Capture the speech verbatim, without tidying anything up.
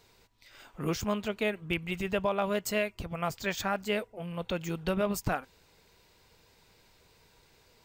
রুশ মন্ত্রকের বিবৃতিতে বলা হয়েছে, ক্ষেপণাস্ত্রের সাহায্যে উন্নত যুদ্ধ ব্যবস্থার